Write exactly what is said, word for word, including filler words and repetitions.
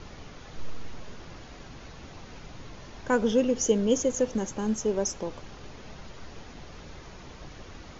как жили в семь месяцев на станции восток.